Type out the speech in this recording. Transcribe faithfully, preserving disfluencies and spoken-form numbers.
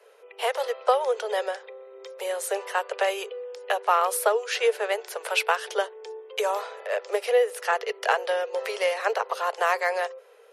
Heberli Bauunternehmen. Wir sind gerade dabei, ein paar sauschiefe Wände zum Verspachteln. Ja, wir können jetzt gerade an den mobilen Handapparat nachgegangen.